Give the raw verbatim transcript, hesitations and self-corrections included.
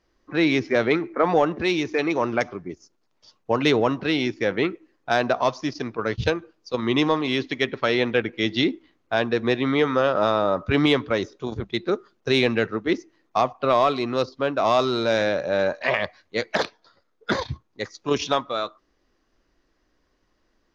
tree is having, from one tree is earning one lakh rupees. Only one tree is having, and off-season production. So minimum you used to get five hundred kilograms and minimum uh, premium price two fifty to three hundred rupees. After all investment, all uh, uh, exclusion of uh,